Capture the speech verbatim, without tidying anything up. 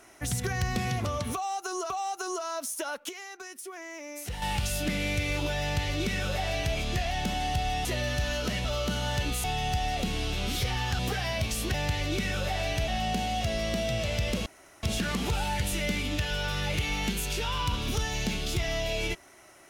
Scream of all the, lo all the love stuck in between. Text me when you hate me, till it blunts. Yeah, breaks when you hate. Your words ignite, it's complicated.